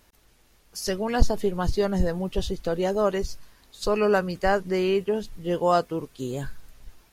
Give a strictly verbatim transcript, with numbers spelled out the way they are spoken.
Según las afirmaciones de muchos historiadores, sólo la mitad de ellos llegó a Turquía.